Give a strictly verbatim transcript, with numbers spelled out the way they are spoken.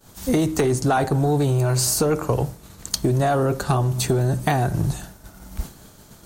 It is like moving in a circle. You never come to an end.